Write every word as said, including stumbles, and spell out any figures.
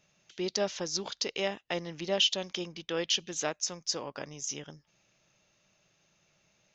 Später versuchte er, einen Widerstand gegen die deutsche Besatzung zu organisieren.